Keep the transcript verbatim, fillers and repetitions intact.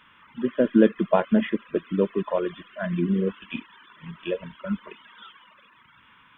This has led to partnerships with local colleges and universities in eleven countries.